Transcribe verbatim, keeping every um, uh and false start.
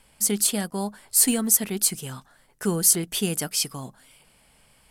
옷을 취하고 수염서를 죽여 그 옷을 피에 적시고